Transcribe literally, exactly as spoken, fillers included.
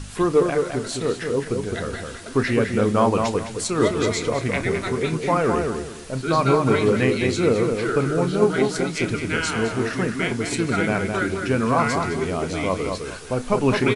Further active search opened to her, for she had no knowledge that served as a starting point for inquiry, and not only her innate reserve, but a more noble sensitiveness made her shrink from assuming an attitude of generosity in the eyes of others by publishing